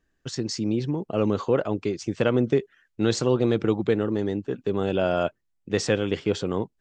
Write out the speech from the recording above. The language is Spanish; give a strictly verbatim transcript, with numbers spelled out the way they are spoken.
en sí mismo, a lo mejor, aunque sinceramente no es algo que me preocupe enormemente el tema de la de ser religioso, ¿no?